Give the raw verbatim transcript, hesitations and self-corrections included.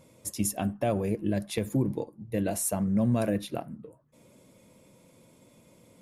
Estis antaŭe la ĉefurbo de la samnoma reĝlando.